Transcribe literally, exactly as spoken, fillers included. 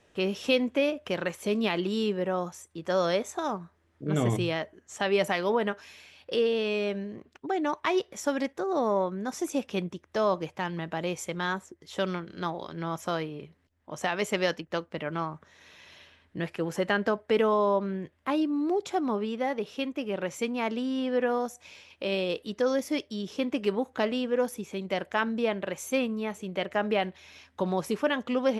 que gente que reseña libros y todo eso. No, no. sé si sabías algo. Bueno, eh, bueno, hay sobre todo, no sé si es que en TikTok están, me parece más. Yo no, no, no soy, o sea, a veces veo TikTok, pero no, no es que use tanto. Pero um, hay mucha movida de gente que reseña libros eh, y todo eso, y gente que busca libros y se intercambian reseñas, se intercambian como si fueran clubes de